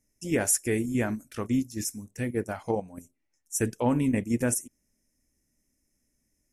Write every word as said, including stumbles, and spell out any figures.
scias, ke iam troviĝis multege da homoj, sed oni ne vidas ilin.